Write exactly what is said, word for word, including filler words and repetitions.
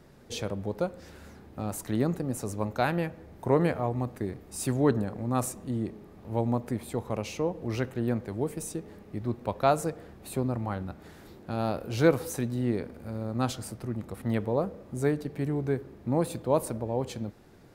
Работа с клиентами, со звонками, кроме Алматы. Сегодня у нас и в Алматы все хорошо, уже клиенты в офисе, идут показы, все нормально. Жертв среди наших сотрудников не было за эти периоды, но ситуация была очень